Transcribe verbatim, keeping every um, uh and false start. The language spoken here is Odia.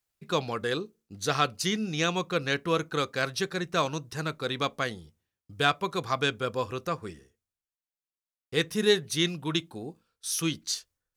ଏକ ମଡେଲ୍ ଯାହା ଜିନ୍ ନିୟାମକ ନେଟୱାର୍କର କାର୍ଯ୍ୟକାରିତା ଅନୁଧ୍ୟାନ କରିବା ପାଇଁ ବ୍ୟାପକ ଭାବେ ବ୍ୟବହୃତ ହୁଏ। ଏଥିରେ ଜିନ୍‌ଗୁଡ଼ିକୁ ସୁଇଚ୍